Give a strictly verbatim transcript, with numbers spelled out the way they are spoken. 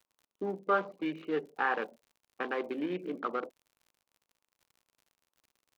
superstitious Arab, and I believe in our